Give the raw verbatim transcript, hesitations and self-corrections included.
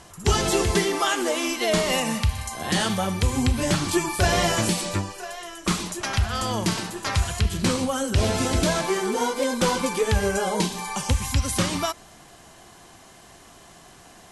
Would you be my lady? Am I moving too fast? Oh, don't you know I love you, love you, love you, love you, girl. I hope you feel the same.